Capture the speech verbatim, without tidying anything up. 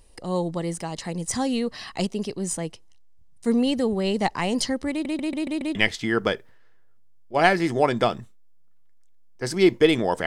oh, what is God trying to tell you? I think it was like, for me, the way that I interpreted it next year. But what happens if he's one and done? There's going to be a bidding war for